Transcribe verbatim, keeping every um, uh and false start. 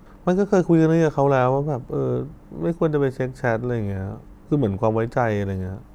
มันก็เคยคุยกันเรื่องกับเขาแล้วว่าแบบเออไม่ควรจะไปเช็คแชทอะไรเงี้ยคือเหมือนความไว้ใจอะไรเงี้ย